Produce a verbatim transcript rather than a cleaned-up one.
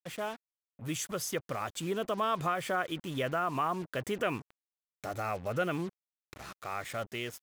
भाषा, विश्वस्य प्राचीनतमा भाषा इति यदा मां कथितं तदा वदनं प्रकाशते स्म।